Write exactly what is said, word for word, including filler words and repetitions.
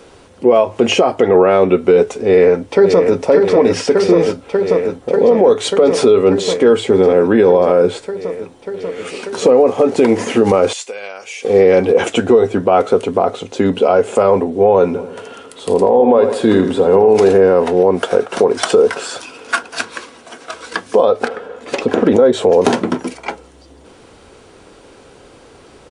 well, been shopping around a bit, and turns and out the Type twenty-sixes turns out a little more expensive and scarcer than I realized. So I went hunting through my stash, and after going through box after box of tubes, I found one. So in all my tubes, I only have one Type twenty-six. But it's a pretty nice one.